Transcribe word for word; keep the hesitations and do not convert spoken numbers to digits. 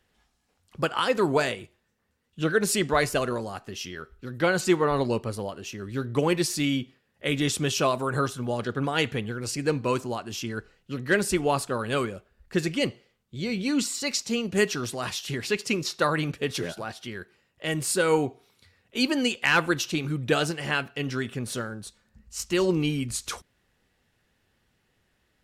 But either way, you're going to see Bryce Elder a lot this year. You're going to see Ronaldo Lopez a lot this year. You're going to see A J Smith-Shawver and Hurston Waldrop, in my opinion. You're going to see them both a lot this year. You're going to see Huascar Arenoyo. Because again, you used sixteen pitchers last year, sixteen starting pitchers yeah. last year. And so even the average team who doesn't have injury concerns still needs